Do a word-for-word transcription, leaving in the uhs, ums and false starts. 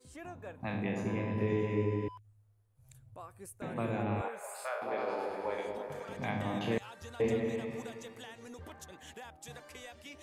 शुरू करते हैं। पाकिस्तान